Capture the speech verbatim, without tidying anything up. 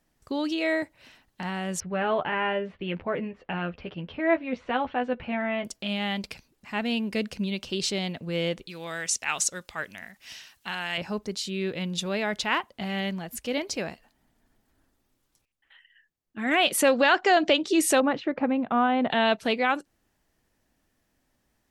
school year, as well as the importance of taking care of yourself as a parent and having good communication with your spouse or partner. I hope that you enjoy our chat, and let's get into it. All right. So welcome. Thank you so much for coming on uh, Playgrounds.